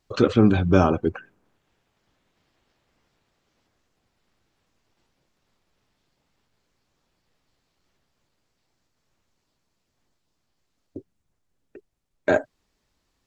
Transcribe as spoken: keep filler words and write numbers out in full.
اكتر افلام بحبها على فكره.